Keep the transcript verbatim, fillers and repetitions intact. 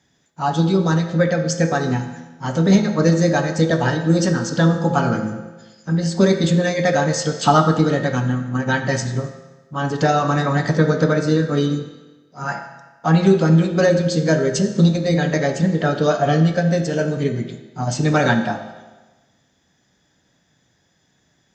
আর যদিও মানে খুব একটা বুঝতে পারি না। আর তবে হ্যাঁ, ওদের যে গানের যে একটা ভাইব রয়েছে না, সেটা আমার খুব ভালো লাগে। আমি বিশেষ করে কিছুদিন আগে একটা গান এসেছিল, থালাপতি বলে একটা গান, মানে গানটা এসেছিল, মানে যেটা মানে অনেক ক্ষেত্রে বলতে পারি যে ওই আহ, অনিরুদ্ধ অনিরুদ্ধ বলে একজন সিঙ্গার রয়েছে, তিনি কিন্তু এই গানটা গাইছিলেন, যেটা হয়তো রজনীকান্তের জেলার মুভির সিনেমার গানটা।